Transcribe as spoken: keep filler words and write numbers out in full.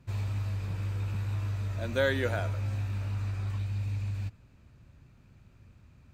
And there you have it.